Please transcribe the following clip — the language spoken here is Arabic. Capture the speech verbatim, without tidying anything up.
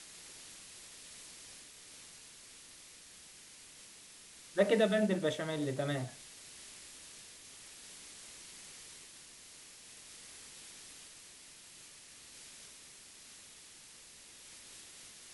ده كده بند البشاميل تمام.